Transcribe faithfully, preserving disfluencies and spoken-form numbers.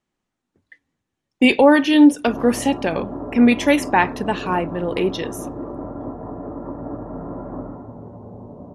The origins of Grosseto can be traced back to the High Middle Ages.